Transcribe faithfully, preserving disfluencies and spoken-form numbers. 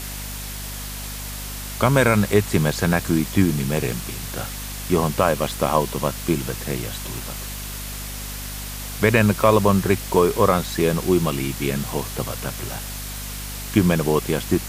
Kameran etsimessä näkyi tyyni merenpinta, johon taivasta hautovat pilvet heijastuivat. Veden kalvon rikkoi oranssien uimaliivien hohtava täplä. Kymmenvuotias tyttö